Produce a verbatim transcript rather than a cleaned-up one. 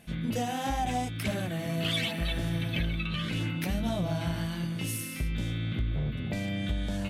誰彼構わず